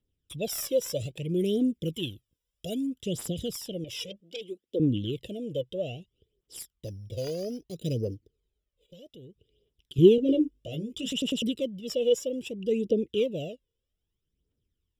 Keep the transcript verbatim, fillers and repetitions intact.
स्वस्य सहकर्मिणां प्रति पञ्चसहस्रं शब्दयुक्तं लेखनं दत्त्वा स्तब्धोऽम् अकरवम्। सा तु केवलं पञ्चदशाधिकद्विसहस्रं शब्दयुतम् एव